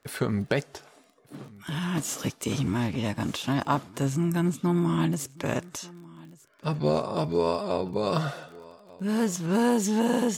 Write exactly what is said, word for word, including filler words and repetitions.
Für ein Bett. Ah, jetzt reg dich mal wieder ganz schnell ab. Das ist ein ganz normales Bett. Aber, aber, aber... Was, was, was?